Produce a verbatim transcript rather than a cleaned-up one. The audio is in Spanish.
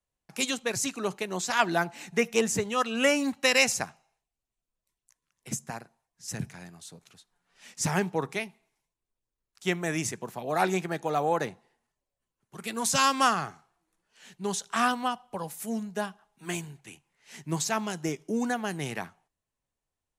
Aquellos versículos que nos hablan de que el Señor le interesa estar cerca de nosotros. ¿Saben por qué? ¿Quién me dice? Por favor, alguien que me colabore. Porque nos ama. Nos ama profundamente. Nos ama de una manera